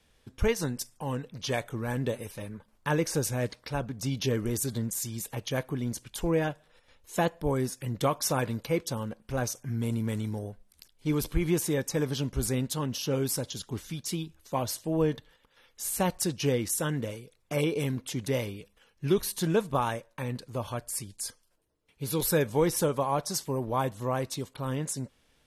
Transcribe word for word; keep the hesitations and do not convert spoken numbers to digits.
Present on Jacaranda F M, Alex has had club D J residencies at Jacqueline's Pretoria, Fat Boys and Dockside in Cape Town, plus many, many more. He was previously a television presenter on shows such as Graffiti, Fast Forward, Saturday Sunday, A M Today, Looks to Live By, and The Hot Seat. He's also a voiceover artist for a wide variety of clients,